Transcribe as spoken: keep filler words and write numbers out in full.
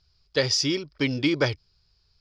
تحصیل Pindi بهٹ